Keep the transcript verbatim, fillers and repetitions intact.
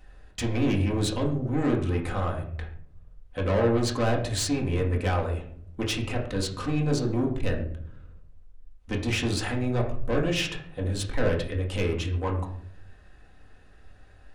To me he was unweariedly kind, and always glad to see me in the galley, which he kept as clean as a new pin, the dishes hanging up burnished, and his parrot in a cage in one corner.